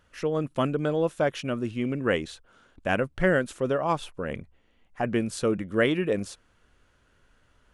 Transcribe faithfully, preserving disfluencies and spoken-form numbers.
and fundamental affection of the human race, that of parents for their offspring, had been so degraded and